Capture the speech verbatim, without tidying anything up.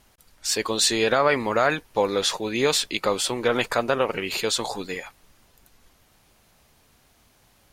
Se consideraba inmoral por los judíos y causó un gran escándalo religioso en Judea.